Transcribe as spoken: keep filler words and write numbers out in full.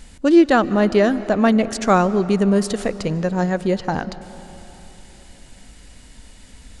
Will you doubt, my dear, that my next trial will be the most affecting that I have yet had?